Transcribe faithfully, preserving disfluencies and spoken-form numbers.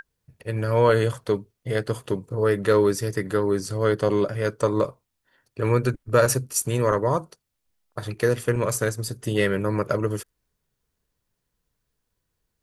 ان هو يخطب هي تخطب، هو يتجوز هي تتجوز، هو يطلق هي تطلق، لمدة بقى ست سنين ورا بعض. عشان كده الفيلم اصلا اسمه ست ايام، ان هم اتقابلوا في